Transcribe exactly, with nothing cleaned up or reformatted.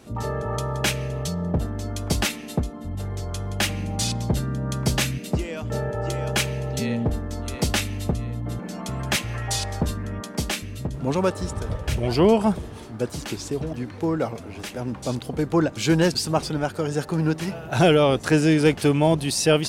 Yeah, yeah, yeah, yeah, yeah. Bonjour Baptiste. Bonjour. Baptiste Serron du pôle, alors j'espère ne pas me tromper, pôle jeunesse de Saint-Marcel-de-Mercœur Isère Communauté. Alors très exactement du service